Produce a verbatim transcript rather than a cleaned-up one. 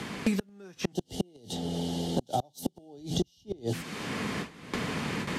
The merchant appeared and asked the boy to share.